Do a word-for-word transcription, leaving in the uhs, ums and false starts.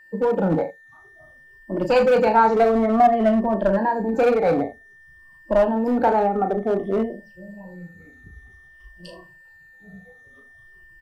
போட்டுருங்க. அப்படி சேர்த்து வச்ச காசுல கொஞ்சம் நிம்மதியிலும் போட்டுருந்தேன். அதுக்கும் செய்கிறேன். அப்புறம் முன் கதை மட்டும் போட்டு